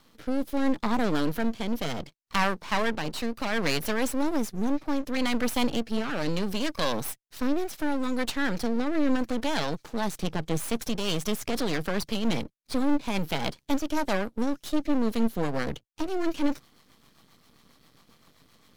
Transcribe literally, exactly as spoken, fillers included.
Approved for an auto loan from PenFed. Our Powered by TrueCar rates are as low as one point three nine percent A P R on new vehicles. Finance for a longer term to lower your monthly bill, plus take up to sixty days to schedule your first payment. Join PenFed, and together we'll keep you moving forward. Anyone can apply.